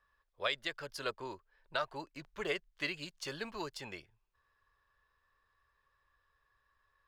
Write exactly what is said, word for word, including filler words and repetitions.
వైద్య ఖర్చులకు నాకు ఇప్పుడే తిరిగి చెల్లింపు వచ్చింది.